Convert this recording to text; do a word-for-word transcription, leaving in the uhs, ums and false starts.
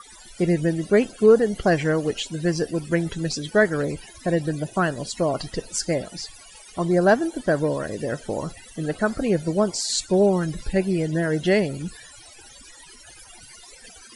It had been the great good and pleasure which the visit would bring to Missus Greggory that had been the final straw to tip the scales. On the eleventh of February, therefore, in the company of the once scorned Peggy and Mary Jane,